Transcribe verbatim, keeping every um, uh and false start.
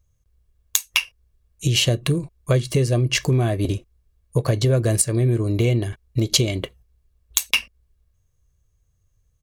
ishatu wagitezamu kikumi abiri okagibaganisamu emirundi ena nikyenda.